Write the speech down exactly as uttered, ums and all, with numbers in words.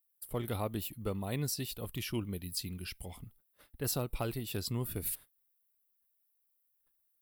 Folge habe ich über meine Sicht auf die Schulmedizin gesprochen. Deshalb halte ich es nur für